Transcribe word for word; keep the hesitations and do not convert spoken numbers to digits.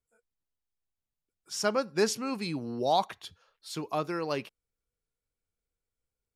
some of this movie walked so other like